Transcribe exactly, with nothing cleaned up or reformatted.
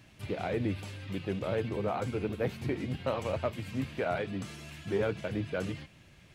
geeinigt. Mit dem einen oder anderen Rechteinhaber habe ich mich geeinigt. Mehr kann ich da nicht